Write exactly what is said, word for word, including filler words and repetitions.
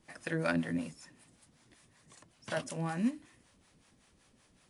through underneath. So that's one.